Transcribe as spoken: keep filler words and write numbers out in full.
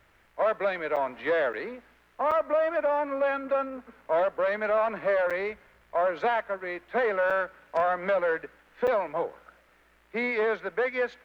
or blame it on Jerry, or blame it on Lyndon, or blame it on Harry, or Zachary Taylor, or Millard Fillmore. He is the biggest